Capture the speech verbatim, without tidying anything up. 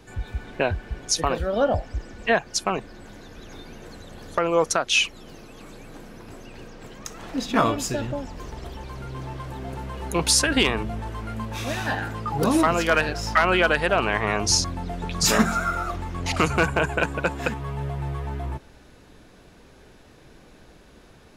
Yeah, it's because funny. Because we're little. Yeah, it's funny. Funny little touch. Nice job, Obsidian. Obsidian. Yeah. Well, finally got a finally got a hit on their hands. So.